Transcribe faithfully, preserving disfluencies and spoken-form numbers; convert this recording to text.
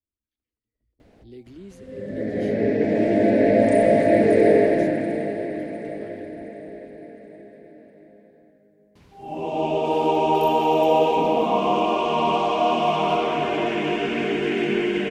L'église